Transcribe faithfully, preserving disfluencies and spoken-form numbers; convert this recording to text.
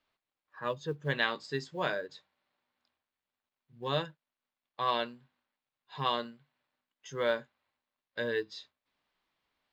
How to pronounce this word? W, un, hun, dr, ed.